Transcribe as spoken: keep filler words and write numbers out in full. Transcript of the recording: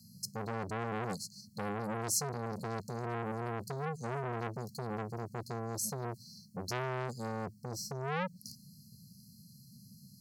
pada dua Mac dan Malaysia dalam kenyataan menentukan hanya melibatkan beberapa kawasan di uh, Pahang